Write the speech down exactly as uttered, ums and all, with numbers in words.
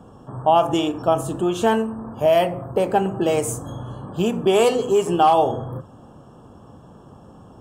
of the Constitution had taken place. His bail is now